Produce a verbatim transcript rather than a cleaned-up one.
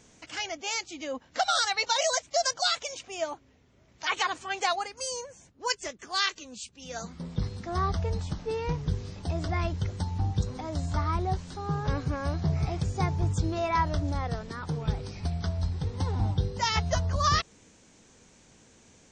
The kind of dance you do. Come on, everybody, let's do the Glockenspiel. I gotta find out what it means. What's a Glockenspiel? Glockenspiel is like a xylophone, uh-huh. except it's made out of metal, not wood.